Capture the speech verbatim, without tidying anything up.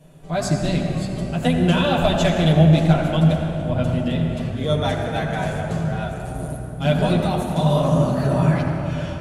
Spicy things. I think now if I check in, it won't be Karafunga. We'll have any day. You go back to that guy that we were at. I have what the fuck? Oh, God.